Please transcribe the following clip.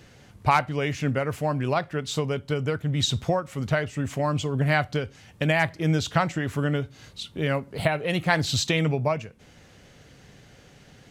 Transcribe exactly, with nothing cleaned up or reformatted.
population and better formed electorate so that uh, there can be support for the types of reforms that we're going to have to enact in this country if we're going to, you know, have any kind of sustainable budget.